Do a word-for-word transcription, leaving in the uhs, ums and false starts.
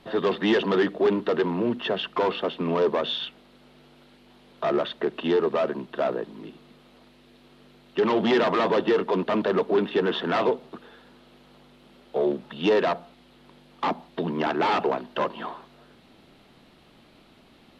Hace dos días me doy cuenta de muchas cosas nuevas a las que quiero dar entrada en mí. Yo no hubiera hablado ayer con tanta elocuencia en el Senado o hubiera apuñalado a Antonio.